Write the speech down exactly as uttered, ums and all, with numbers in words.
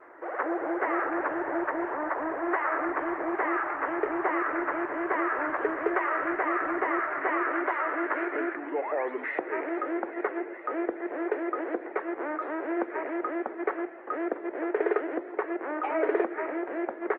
Harlem Shake.